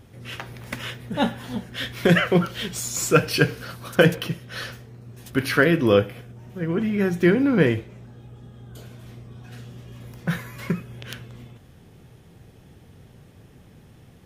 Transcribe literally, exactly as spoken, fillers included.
That was such a, like, betrayed look. Like, what are you guys doing to me?